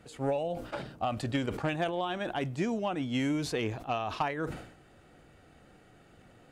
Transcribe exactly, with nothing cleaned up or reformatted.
this roll um, to do the printhead alignment. I do want to use a uh, higher